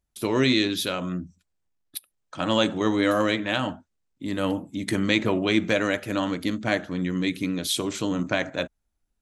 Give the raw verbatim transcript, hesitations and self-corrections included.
story is um, kind of like where we are right now. You know, you can make a way better economic impact when you're making a social impact at